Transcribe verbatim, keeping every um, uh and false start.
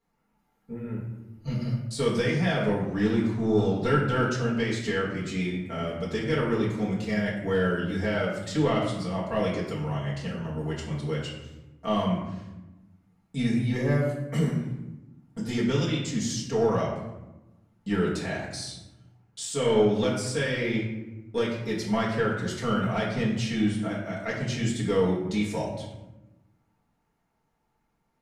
So they have a really cool. They're they're a turn-based J R P G, uh, but they've got a really cool mechanic where you have two options, and I'll probably get them wrong. I can't remember which one's which. Um, you you have the ability to store up your attacks. So let's say, like, it's my character's turn. I can choose. I, I I can choose to go default.